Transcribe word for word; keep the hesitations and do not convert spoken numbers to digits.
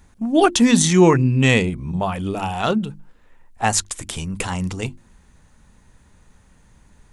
"What is your name, my lad?" asked the king kindly.